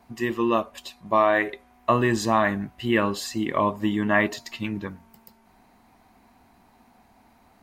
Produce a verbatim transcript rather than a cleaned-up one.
developed by Alizyme plc of the United Kingdom.